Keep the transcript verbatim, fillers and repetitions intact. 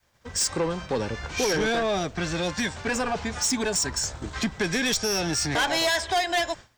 Скромен подарък. Що е презерватив? Презерватив, сигурен секс. Ти педери ще да не си. Абе, аз той им рекох.